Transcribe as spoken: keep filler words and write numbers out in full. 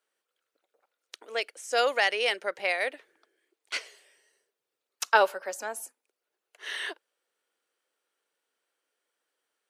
like, so ready and prepared. Oh, for Christmas?